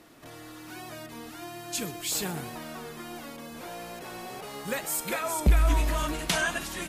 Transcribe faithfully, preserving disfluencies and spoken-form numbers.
Joe Shine. Let's go. Let's go. You can call me the man of the street.